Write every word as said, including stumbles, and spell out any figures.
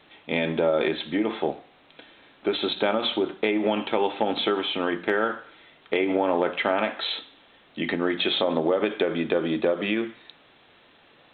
and uh, it's beautiful. This is Dennis with A one Telephone Service and Repair, A one Electronics. You can reach us on the web at w w w